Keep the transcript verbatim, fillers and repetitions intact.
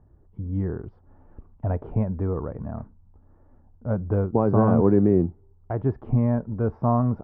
years, and I can't do it right now. Uh, the Why is songs, that? What do you mean? I just can't. The songs